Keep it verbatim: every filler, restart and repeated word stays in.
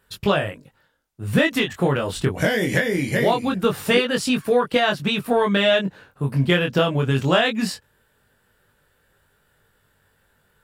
playing. Vintage Cordell Stewart. Hey, hey, hey. What would the fantasy forecast be for a man who can get it done with his legs